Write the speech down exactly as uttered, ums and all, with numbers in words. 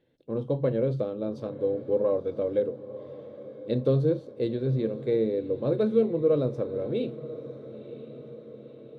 Unos compañeros estaban lanzando un borrador de tablero. Entonces ellos decidieron que lo más gracioso del mundo era lanzármelo a mí.